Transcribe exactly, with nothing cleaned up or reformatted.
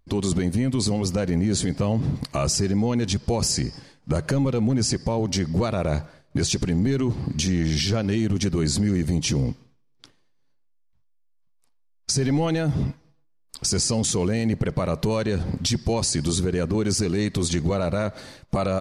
Todos bem-vindos. Vamos dar início, então, à cerimônia de posse da Câmara Municipal de Guarará, neste primeiro de janeiro de dois mil e vinte e um. Cerimônia, sessão solene preparatória de posse dos vereadores eleitos de Guarará para